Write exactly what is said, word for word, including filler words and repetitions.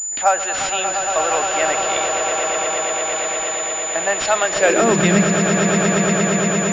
Because it seemed a little gimmicky. And then someone said, oh, gimmicky.